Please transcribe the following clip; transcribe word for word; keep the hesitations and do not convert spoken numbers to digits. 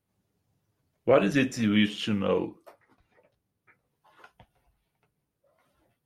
What is it you wish to know?